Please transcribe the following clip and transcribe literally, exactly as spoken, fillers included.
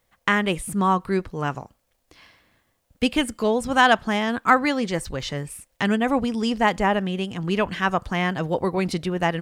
and a small group level. Because goals without a plan are really just wishes. And whenever we leave that data meeting and we don't have a plan of what we're going to do with that